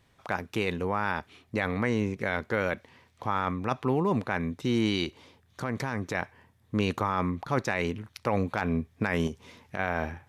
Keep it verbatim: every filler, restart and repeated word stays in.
กะเกณฑ์หรือว่ายังไม่เกิดความรับรู้ร่วมกันที่ค่อนข้างจะมีความเข้าใจตรงกันใน